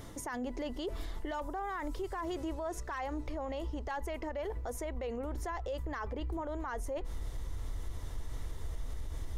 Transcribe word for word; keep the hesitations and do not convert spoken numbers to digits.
सांगितले की लॉकडाऊन आणखी काही दिवस कायम ठेवणे हिताचे ठरेल असे बेंगळूरचा एक नागरिक म्हणून माझे